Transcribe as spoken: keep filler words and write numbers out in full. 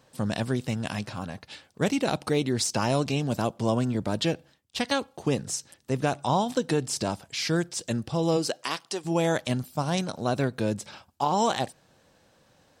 from everything iconic. Ready to upgrade your style game without blowing your budget? Check out Quince. They've got all the good stuff, shirts and polos, activewear, and fine leather goods, all at